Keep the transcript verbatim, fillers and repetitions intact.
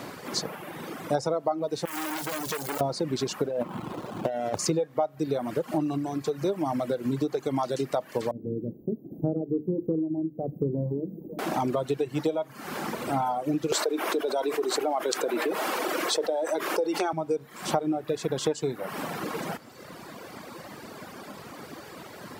আচ্ছা, এছাড়া বাংলাদেশের অন্যান্য যে অঞ্চলগুলো আছে, বিশেষ করে সিলেট বাদ দিলে আমাদের অন্যান্য অঞ্চল দিয়ে আমাদের মৃদু থেকে মাঝারি তাপপ্রবাহ হয়ে যাচ্ছে। সারা দেশে চলমান তাপপ্রবাহ আমরা যেটা হিট অ্যালার্ট উনত্রিশ তারিখ যেটা জারি করেছিলাম আঠাশ তারিখে, সেটা এক তারিখে আমাদের সাড়ে নয়টায় সেটা শেষ হয়ে যাবে।